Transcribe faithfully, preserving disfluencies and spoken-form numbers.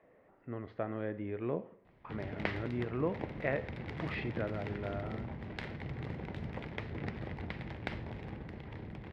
non stanno a dirlo, a me almeno a dirlo, è uscita dal...